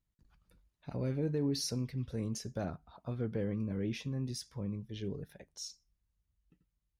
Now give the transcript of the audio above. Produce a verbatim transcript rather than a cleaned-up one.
However, there were some complaints about overbearing narration and disappointing visual effects.